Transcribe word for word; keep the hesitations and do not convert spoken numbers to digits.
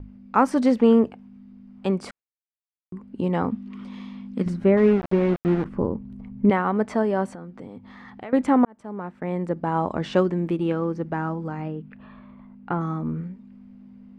also just being into, you know, it's very, very beautiful. Now, I'm going to tell y'all something. Every time I tell my friends about or show them videos about like, um,